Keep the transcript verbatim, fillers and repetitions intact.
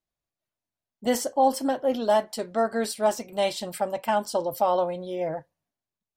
This ultimately led to Berger's resignation from the council the following year.